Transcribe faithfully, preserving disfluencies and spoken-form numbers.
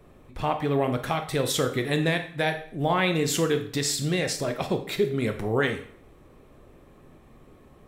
popular on the cocktail circuit, and that, that line is sort of dismissed, like, oh, give me a break.